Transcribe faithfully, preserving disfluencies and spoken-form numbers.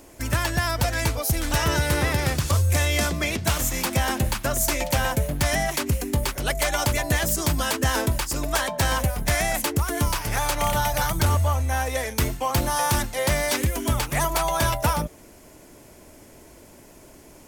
Olvidarla, pero es imposible. Porque ella es mi tóxica, tóxica, eh. La que no tiene su maldad, su maldad, eh. Ella no la cambio por nadie ni por nada, eh. Ella me voy a estar.